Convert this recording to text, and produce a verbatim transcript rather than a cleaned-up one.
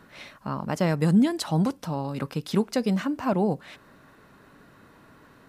어, 맞아요. 몇 년 전부터 이렇게 기록적인 한파로